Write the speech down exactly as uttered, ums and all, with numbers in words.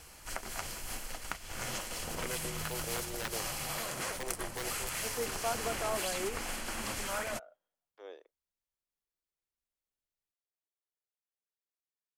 तो एक बात बताओ भाई, तुम्हारा